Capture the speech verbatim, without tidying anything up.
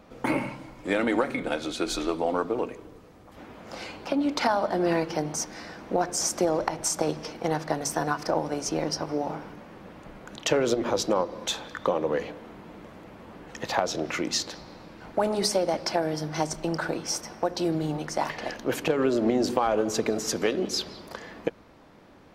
The enemy recognizes this as a vulnerability. Can you tell Americans what's still at stake in Afghanistan after all these years of war? Terrorism has not gone away. It has increased. When you say that terrorism has increased, what do you mean exactly? If terrorism means violence against civilians,